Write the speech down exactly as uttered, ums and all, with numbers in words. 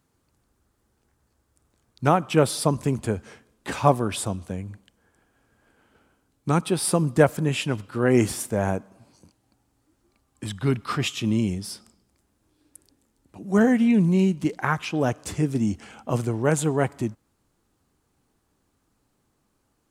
Not just something to cover something. Not just some definition of grace that is good Christianese. But where do you need the actual activity of the resurrected?